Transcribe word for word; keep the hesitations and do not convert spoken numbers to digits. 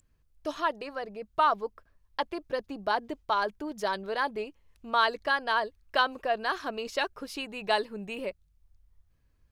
ਤੁਹਾਡੇ ਵਰਗੇ ਭਾਵੁਕ ਅਤੇ ਪ੍ਰਤੀਬੱਧ ਪਾਲਤੂ ਜਾਨਵਰਾਂ ਦੇ ਮਾਲਕਾਂ ਨਾਲ ਕੰਮ ਕਰਨਾ ਹਮੇਸ਼ਾ ਖੁਸ਼ੀ ਦੀ ਗੱਲ ਹੁੰਦੀ ਹੈ।